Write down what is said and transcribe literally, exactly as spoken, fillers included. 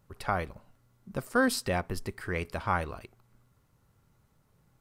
or title. The first step is to create the highlight.